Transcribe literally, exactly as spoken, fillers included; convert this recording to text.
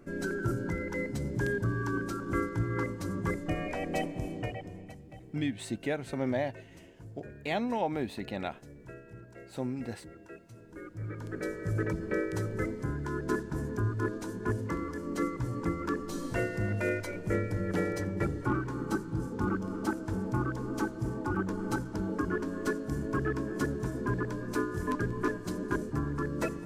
Musiker som är med. Och en av musikerna som dess...